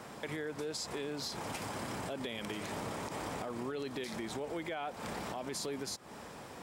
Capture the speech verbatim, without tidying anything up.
Right here, this is a dandy. I really dig these. What we got, obviously this